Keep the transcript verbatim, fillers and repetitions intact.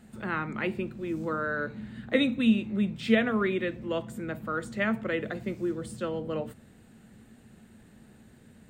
Um, I think we were, I think we, we generated looks in the first half, but I, I think we were still a little